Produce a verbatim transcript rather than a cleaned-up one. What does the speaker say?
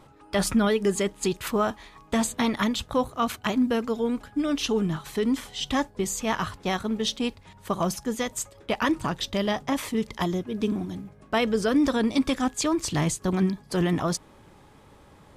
Das neue Gesetz sieht vor, dass ein Anspruch auf Einbürgerung nun schon nach fünf statt bisher acht Jahren besteht, vorausgesetzt, der Antragsteller erfüllt alle Bedingungen. Bei besonderen Integrationsleistungen sollen aus